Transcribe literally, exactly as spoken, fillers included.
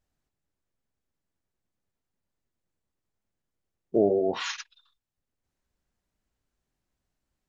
Uf,